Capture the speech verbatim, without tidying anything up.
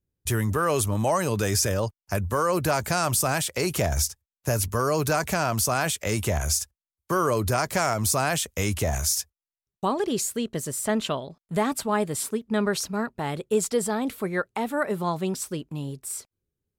during Burrow's Memorial Day sale at burrow.com slash ACAST. That's burrow.com slash ACAST. burrow.com slash ACAST. Quality sleep is essential. That's why the Sleep Number Smart Bed is designed for your ever-evolving sleep needs.